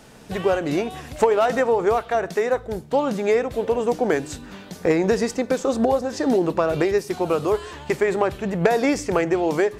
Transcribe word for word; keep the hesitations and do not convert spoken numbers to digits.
de Guaramirim foi lá e devolveu a carteira com todo o dinheiro, com todos os documentos. E ainda existem pessoas boas nesse mundo. Parabéns a esse cobrador que fez uma atitude belíssima em devolver